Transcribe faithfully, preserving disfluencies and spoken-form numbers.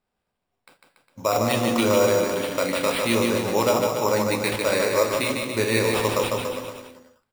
Barne nuklearren kristalizazio denbora oraindik ez da erratzi bere osotasuna.